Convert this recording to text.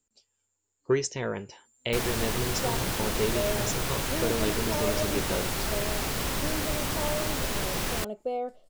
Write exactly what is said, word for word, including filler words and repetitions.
Chris Tarrant, Adrian Edmondson ou David Hasselhoff foram alguns dos invitados.